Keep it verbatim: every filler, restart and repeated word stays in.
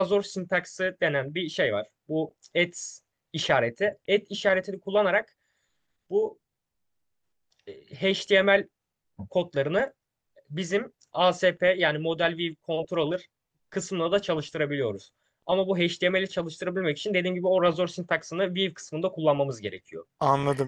razor sintaksi denen bir şey var. Bu et işareti. Et işaretini kullanarak bu H T M L kodlarını bizim A S P yani Model View Controller kısmında da çalıştırabiliyoruz. Ama bu H T M L'i çalıştırabilmek için dediğim gibi o razor sintaksını View kısmında kullanmamız gerekiyor. Anladım.